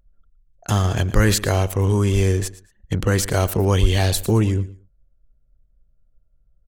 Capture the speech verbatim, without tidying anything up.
Uh, embrace God for who He is. Embrace God for what He has for you.